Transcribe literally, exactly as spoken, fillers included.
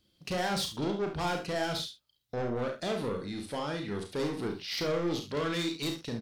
Cast, Google Podcasts, or wherever you find your favorite shows. Bernie, it can